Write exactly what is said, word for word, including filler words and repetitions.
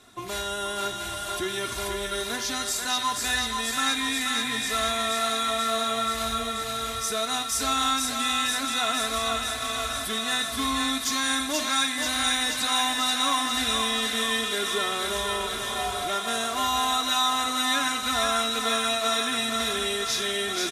من توی خونه نشستم و خیلی مریضم، سرم سنگین زهرا توی کوچه مغیره تا منو میبینه زهرا، غم عالم روی قلب علی میشینه